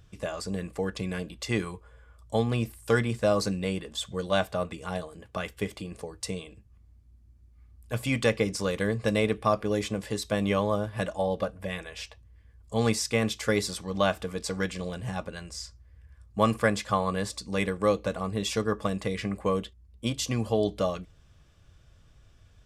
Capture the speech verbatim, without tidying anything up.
thousand in fourteen ninety-two, only thirty thousand natives were left on the island by fifteen fourteen. A few decades later, the native population of Hispaniola had all but vanished. Only scant traces were left of its original inhabitants. One French colonist later wrote that on his sugar plantation, quote, "Each new hole dug